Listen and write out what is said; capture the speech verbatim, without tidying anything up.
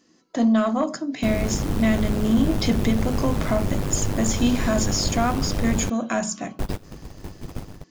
The novel compares Manani to biblical prophets, as he has a strong spiritual aspect.